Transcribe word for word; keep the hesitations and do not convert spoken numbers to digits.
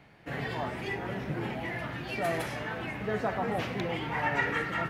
So there's like a whole field there.